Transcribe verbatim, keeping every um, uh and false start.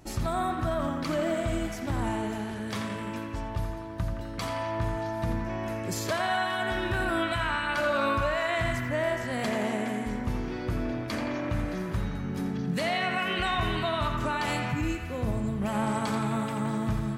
Slumber wakes my eyes. The sun and moon are always present. There are no more crying people around.